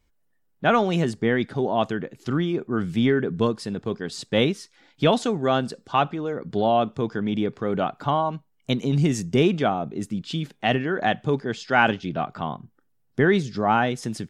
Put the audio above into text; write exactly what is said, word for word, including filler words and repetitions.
Not only has Barry co-authored three revered books in the poker space, he also runs popular blog poker media pro dot com, and in his day job is the chief editor at poker strategy dot com. Barry's dry sense of